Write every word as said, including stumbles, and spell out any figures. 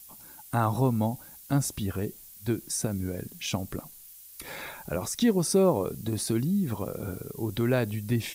un roman inspiré de Samuel Champlain. Alors, ce qui ressort de ce livre, euh, au-delà du défi